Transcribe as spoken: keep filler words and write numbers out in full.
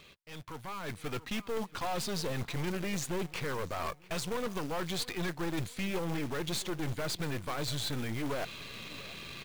and provide for the people, causes, and communities they care about. As one of the largest integrated fee-only registered investment advisors in the U S